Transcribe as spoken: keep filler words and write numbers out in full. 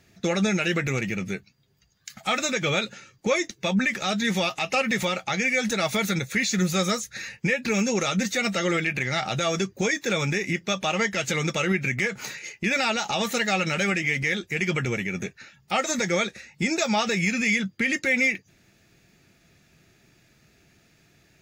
தொடர்ந்து நடைபெற்று வருகிறது. அடுத்த தகவல், Kuwait public authority for agriculture affairs and fish resources நேற்று வந்து ஒரு அதிர்ச்சியான தகவல் வெளியிட்டிருக்காங்க. அதாவது குவைத்துல வந்து இப்ப பறவை காய்ச்சல் வந்து பரவிட்டு இருக்கு. இதனால அவசர கால நடவடிக்கைகள் எடுக்கப்பட்டு வருகிறது. அடுத்த தகவல், இந்த மாத இறுதியில் பிலிப்பைனி